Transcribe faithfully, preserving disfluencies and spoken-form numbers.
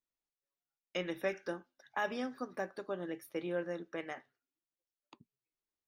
En efecto, había un contacto con el exterior del penal.